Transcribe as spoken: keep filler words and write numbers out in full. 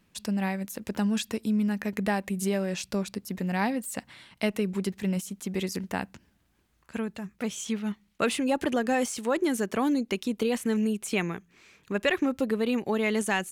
что нравится, потому что именно когда ты делаешь то, что тебе нравится, это и будет приносить тебе результат. Круто, спасибо. В общем, я предлагаю сегодня затронуть такие три основные темы. Во-первых, мы поговорим о реализации